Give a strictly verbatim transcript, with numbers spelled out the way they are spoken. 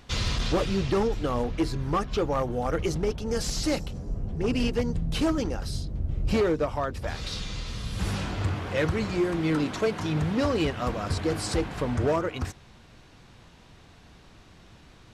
What you don't know is much of our water is making us sick, maybe even killing us. Here are the hard facts. Every year, nearly twenty million of us get sick from water infection.